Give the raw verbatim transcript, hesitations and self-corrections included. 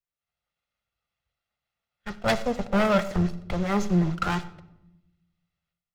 Оплата голосом с привязанной карты.